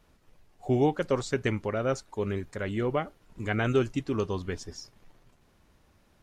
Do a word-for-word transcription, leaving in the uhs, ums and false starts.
Jugó catorce temporadas con el Craiova, ganando el título dos veces.